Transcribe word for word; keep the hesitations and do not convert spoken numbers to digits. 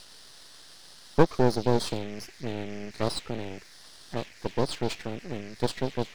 Book reservations in Gascoigne at the best restaurant in District of